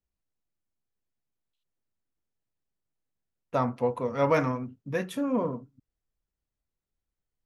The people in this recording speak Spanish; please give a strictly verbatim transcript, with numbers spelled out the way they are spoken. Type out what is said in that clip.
Tampoco. Eh, Bueno, de hecho,